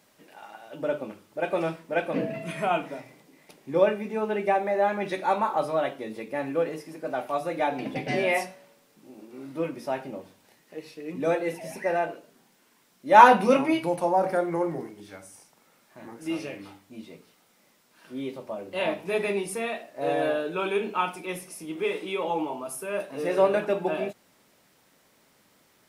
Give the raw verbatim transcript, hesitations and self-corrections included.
Bırak onu. Bırak onu. Bırak onu. LoL videoları gelmeye devam edecek ama azalarak gelecek. Yani LoL eskisi kadar fazla gelmeyecek. Evet. Niye? Dur bir sakin ol. Eşeğin. LoL eskisi kadar... Ya dur bir... Dota varken LoL mu oynayacağız? Diyecek. Diyecek. İyi toparladım. Evet, nedeni ise ee, e, LoL'ün artık eskisi gibi iyi olmaması. Sezon dörtte bokun... Evet.